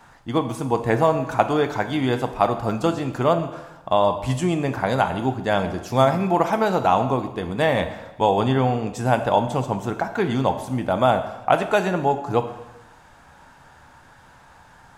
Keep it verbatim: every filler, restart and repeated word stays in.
이건 무슨 뭐 대선 가도에 가기 위해서 바로 던져진 그런 어, 비중 있는 강연은 아니고 그냥 이제 중앙 행보를 하면서 나온 거기 때문에 뭐 원희룡 지사한테 엄청 점수를 깎을 이유는 없습니다만 아직까지는 뭐 그렇